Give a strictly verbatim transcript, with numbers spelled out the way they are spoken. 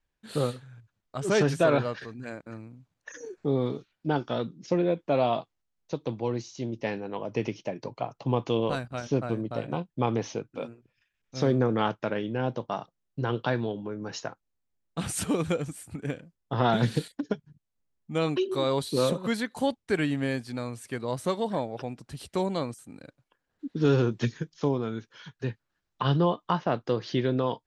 うん。朝そしたら、一それだとね、うん。うん。なんか、それだったら、ちょっとボルシチみたいなのが出てきたりとか、トマトはいはいスープみたいはいはい。な豆スープ。うん。うそういうのん。があったらいいなとか、何回も思いました。あ、そうなんですね。はい。なんか、お食そ事凝ってるイメージなんですけど、朝ごはんはほんと適当なんですね。う、で、そうなんです。で、あの朝と昼の